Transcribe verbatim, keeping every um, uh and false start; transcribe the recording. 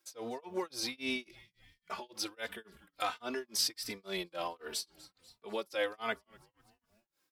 So World War Z holds a record one hundred sixty million dollars. But what's ironic